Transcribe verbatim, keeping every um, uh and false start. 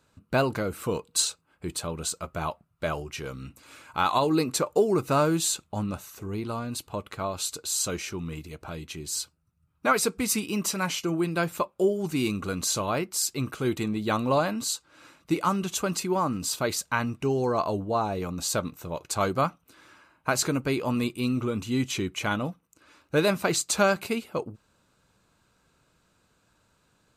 Belgo Foot, who told us about Belgium. Uh, I'll link to all of those on the Three Lions podcast social media pages. Now, it's a busy international window for all the England sides, including the Young Lions. The under twenty-ones face Andorra away on the seventh of October. That's going to be on the England YouTube channel. They then face Turkey at